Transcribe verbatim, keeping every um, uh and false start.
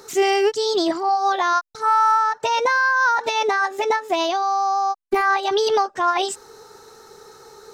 次にほら、はてなーでなぜなぜよ。悩みも返す。